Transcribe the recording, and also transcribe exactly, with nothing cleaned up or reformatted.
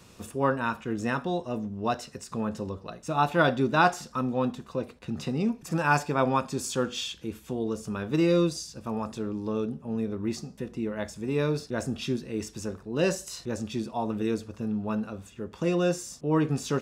before and after example of what it's going to look like. So after I do that, I'm going to click continue. It's going to ask if I want to search a full list of my videos, if I want to load only the recent fifty or X videos. You guys can choose a specific list. You guys can choose all the videos within one of your playlists, or you can search